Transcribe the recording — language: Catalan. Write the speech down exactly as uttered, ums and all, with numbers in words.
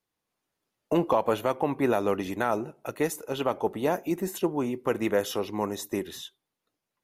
Un cop es va compilar l'original, aquest es va copiar i distribuir per diversos monestirs.